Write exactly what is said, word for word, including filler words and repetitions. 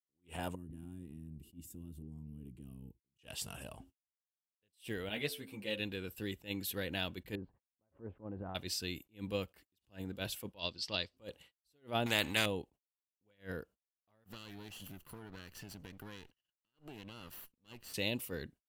we have our guy, and he still has a long way to go. Chestnut Hill. That's true, and I guess we can get into the three things right now because my first one is obviously Ian Book is playing the best football of his life. But sort of on that note, where our evaluations of quarterbacks hasn't been great, oddly enough, Mike Sanford